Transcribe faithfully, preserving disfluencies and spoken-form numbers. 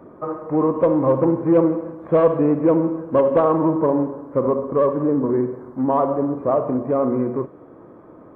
पूर्वतम भवतम श्रियम सदेव्यम भवताम रूपम सर्वत्र भवेत् माद्यम सा चिंत्यामि तो